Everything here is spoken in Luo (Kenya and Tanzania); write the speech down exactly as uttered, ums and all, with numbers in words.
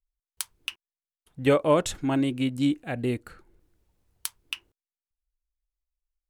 Joot ma nigi ji adek